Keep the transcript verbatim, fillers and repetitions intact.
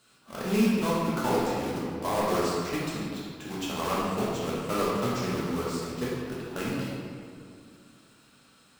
I need not recall to you the barbarous treatment to which our unfortunate fellow countryman was subjected at Haiti.